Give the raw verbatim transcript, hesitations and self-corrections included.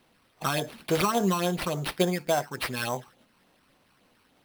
I've designed mine, so I'm spinning it backwards now.